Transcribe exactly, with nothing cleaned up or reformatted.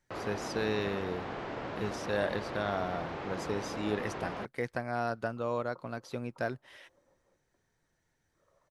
ese, esa, esa, por así decir, estándar que están ah, dando ahora con la acción y tal.